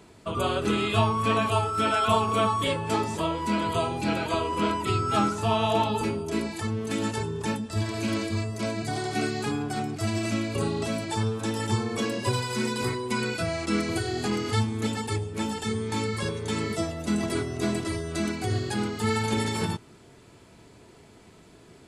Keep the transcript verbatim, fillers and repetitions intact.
Over the oak, gonna go, gonna go, repeat the song, gonna go, gonna go, repeat the song.